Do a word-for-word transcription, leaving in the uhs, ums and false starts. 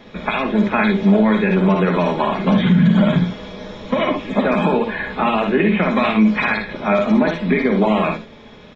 a thousand times more than the mother of all bombs. So uh, the neutron bomb packs uh, a much bigger wad